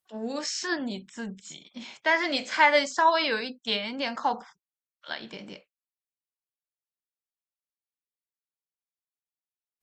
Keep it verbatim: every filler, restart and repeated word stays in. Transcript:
不是你自己，但是你猜的稍微有一点点靠谱了，一点点。